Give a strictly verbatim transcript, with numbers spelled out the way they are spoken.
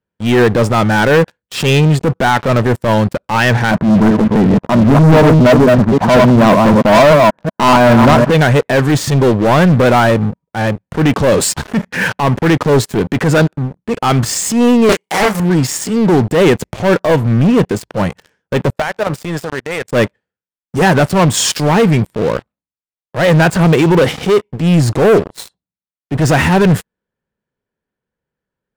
year, it does not matter. Change the background of your phone to I am happy with the I'm doing all this method that's helping me out so far. I'm not saying I hit every single one, but I'm I'm pretty close. I'm pretty close to it because I'm I'm seeing it every single day. It's part of me at this point. Like the fact that I'm seeing this every day, it's like, yeah, that's what I'm striving for, right? And that's how I'm able to hit these goals because I haven't